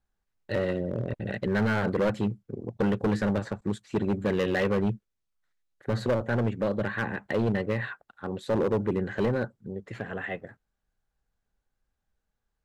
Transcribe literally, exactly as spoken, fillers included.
آه ان انا دلوقتي كل كل سنه بدفع فلوس كتير جدا للعيبه دي. في نفس الوقت انا مش بقدر احقق اي نجاح على المستوى الاوروبي، لان خلينا نتفق على حاجه.